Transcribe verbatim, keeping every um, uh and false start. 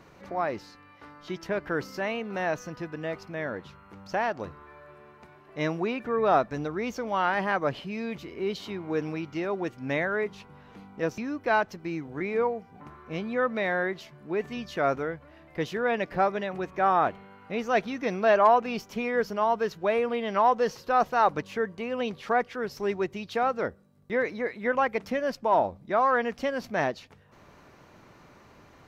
twice. She took her same mess into the next marriage, sadly. And we grew up, and the reason why I have a huge issue when we deal with marriage is you got to be real in your marriage with each other because you're in a covenant with God. And he's like, you can let all these tears and all this wailing and all this stuff out, but you're dealing treacherously with each other. You're, you're, you're like a tennis ball. Y'all are in a tennis match.